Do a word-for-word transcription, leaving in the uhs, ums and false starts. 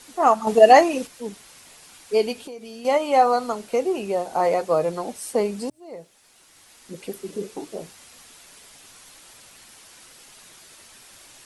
Não, mas era isso. Ele queria e ela não queria. Aí agora eu não sei dizer o que foi que foi.